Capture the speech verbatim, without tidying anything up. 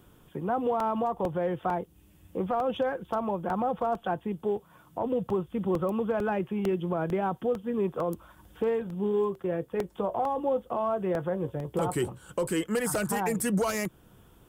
So now more more can verify. In fact, some of them are fast people, almost post people, almost like they are posting it on Facebook, uh, TikTok, almost all their friends and platforms. Okay, okay. Many Santi Inti Boyen